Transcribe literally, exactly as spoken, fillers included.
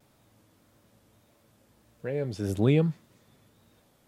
Rams is Liam.